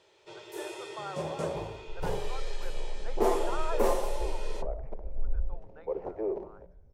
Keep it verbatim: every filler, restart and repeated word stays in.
What does he do?